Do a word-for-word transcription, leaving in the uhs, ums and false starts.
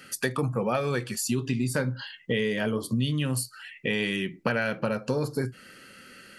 esté comprobado de que sí utilizan eh, a los niños eh, para, para todos estos